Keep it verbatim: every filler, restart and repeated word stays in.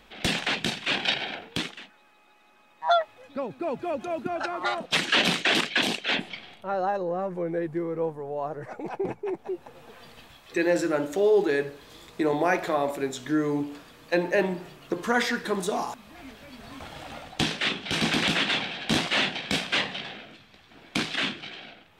Go, go, go, go, go, go, go! I, I love when they do it over water. Then as it unfolded, you know, my confidence grew and, and the pressure comes off.